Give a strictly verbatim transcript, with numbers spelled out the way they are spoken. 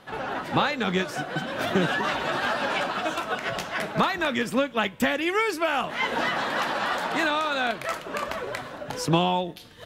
My nuggets... My nuggets look like Teddy Roosevelt. You know, the small...